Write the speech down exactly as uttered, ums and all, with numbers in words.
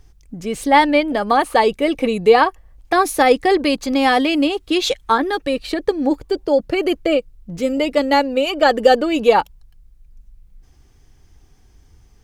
जिसलै में नमां साइकल खरीदेआ तां साइकल बेचने आह्‌ले ने किश अनअपेक्षत मुख्त तोह्फे दित्ते जिं'दे कन्नै में गदगद होई गेआ।